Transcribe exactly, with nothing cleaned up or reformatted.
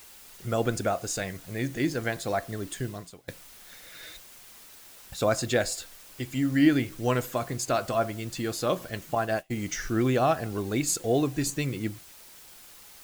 Melbourne's about the same. And these, these events are like nearly two months away. So I suggest, if you really want to fucking start diving into yourself and find out who you truly are and release all of this thing that you've